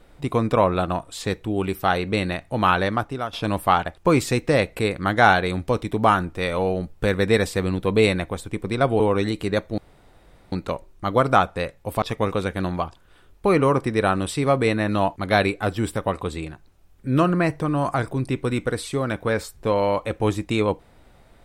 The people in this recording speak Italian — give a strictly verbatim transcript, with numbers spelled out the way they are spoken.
ti controllano se tu li fai bene o male, ma ti lasciano fare. Poi sei te che magari un po' titubante o per vedere se è venuto bene questo tipo di lavoro gli chiedi appunto ma guardate o faccio qualcosa che non va. Poi loro ti diranno sì va bene, no, magari aggiusta qualcosina. Non mettono alcun tipo di pressione, questo è positivo